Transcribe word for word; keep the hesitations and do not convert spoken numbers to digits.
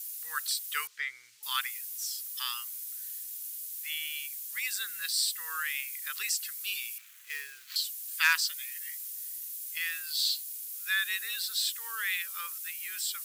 sports doping audience. Um, the reason this story, at least to me, is fascinating is that it is a story of the use of